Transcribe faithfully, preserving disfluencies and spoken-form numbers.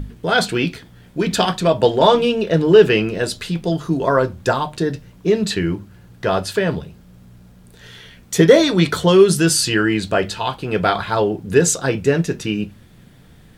Last week, we talked about belonging and living as people who are adopted into God's family. Today, we close this series by talking about how this identity